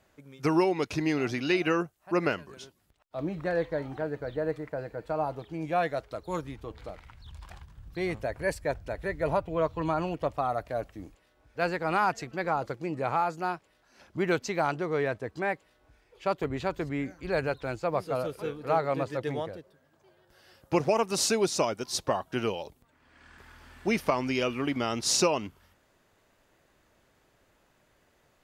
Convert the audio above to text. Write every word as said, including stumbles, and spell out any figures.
The Roma community leader remembers. A mi gyerekeink, ezek a gyerekek, ezek a családok mind jajgattak, ordítottak, féltek, reszkedtek, reggel hat órakor már nótapára keltünk. De ezek a nácik megálltak minden háznál, büdött cigán dögöljetek meg, stb. stb. Illetlen szavakkal rágalmaztak minket. But what of the suicide that sparked it all? We found the elderly man's son.